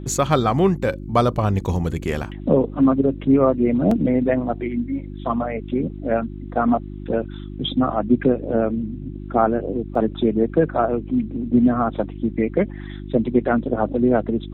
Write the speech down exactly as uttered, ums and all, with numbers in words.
සහ ළමුන්ට බලපාන්නේ කොහොමද කියලා. ඔව් අමතර කියවාගේම මේ දැන් අපි ඉන්නේ සමයකේ ඉතාමත් උෂ්ණ අධික කාල පරිච්ඡේදයක දින හා සති කිහිපයක සෙන්ටිග්‍රේඩ් අංශ හතළිස් හතළිස්